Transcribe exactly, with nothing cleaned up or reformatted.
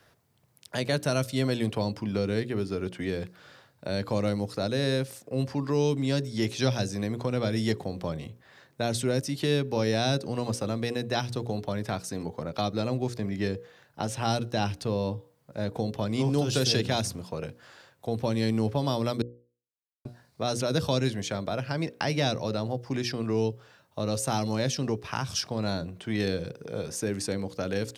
اگر طرف یه میلیون تومان پول داره که بذاره توی کارهای مختلف، اون پول رو میاد یک جا هزینه میکنه برای یک کمپانی، در صورتی که باید اونو مثلا بین ده تا کمپانی تقسیم بکنه. قبلا هم گفتیم دیگه از هر ده تا کمپانی نه تا شکست میخوره. کمپانی‌های نوپا معمولا به و از رده خارج میشن. برای همین اگر آدم‌ها پولشون رو حالا سرمایه‌شون رو پخش کنن توی سرویس‌های مختلف،